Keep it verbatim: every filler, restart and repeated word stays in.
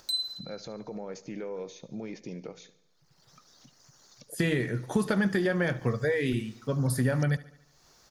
Eh, son como estilos muy distintos. Sí, justamente ya me acordé y cómo se llaman